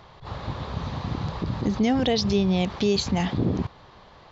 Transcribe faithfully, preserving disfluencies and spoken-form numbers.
с днем рождения песня